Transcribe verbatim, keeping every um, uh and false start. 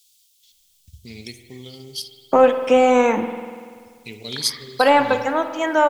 Películas. Porque, Igual por ejemplo, historias. yo no tiendo